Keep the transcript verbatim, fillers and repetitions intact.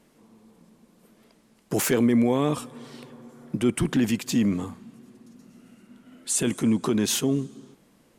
pour faire mémoire de toutes les victimes, celles que nous connaissons